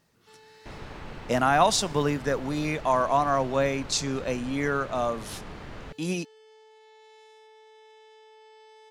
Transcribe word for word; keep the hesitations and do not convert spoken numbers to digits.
And I also believe that we are on our way to a year of e